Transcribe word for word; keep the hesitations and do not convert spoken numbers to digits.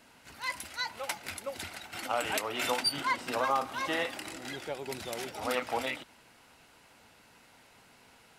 Allez, vous voyez Donkey qui s'est vraiment impliqué. On va le faire comme ça, oui. Vous voyez Poney qui...